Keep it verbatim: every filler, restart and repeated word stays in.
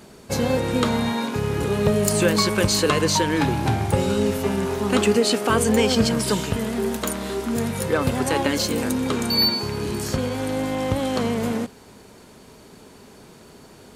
虽然是份迟来的生日礼物，但绝对是发自内心想送给你，让你不再担心难过。